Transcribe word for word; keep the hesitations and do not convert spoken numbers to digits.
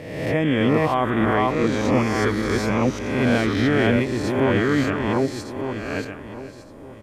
Kenya, the poverty rate is twenty-six percent. In Nigeria, it's forty percent.